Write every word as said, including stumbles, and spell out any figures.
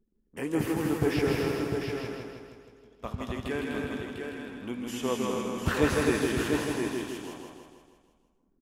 Il y a une foule de pécheurs, parmi lesquels nous nous sommes pressés de